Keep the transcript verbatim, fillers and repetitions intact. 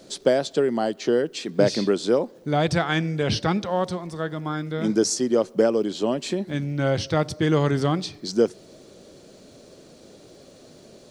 pastor in my church back ich in Brazil. Leite einen der Standorte unserer Gemeinde. In the city of Belo Horizonte. In der Stadt Belo Horizonte. Is the